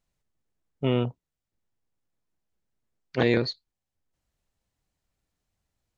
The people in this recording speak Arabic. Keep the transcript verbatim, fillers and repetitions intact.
امم. ايوه.